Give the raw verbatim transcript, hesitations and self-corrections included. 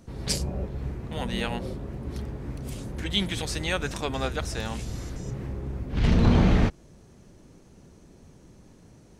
Comment dire, plus digne que son seigneur d'être mon adversaire.